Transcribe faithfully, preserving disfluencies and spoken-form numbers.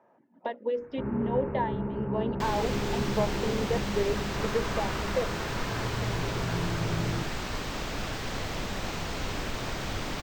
but wasted no time in going out and crossing the bridge with the strong fist.